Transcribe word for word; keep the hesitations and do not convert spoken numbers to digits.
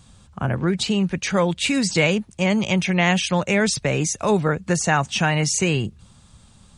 on a routine patrol Tuesday in international airspace over the South China Sea.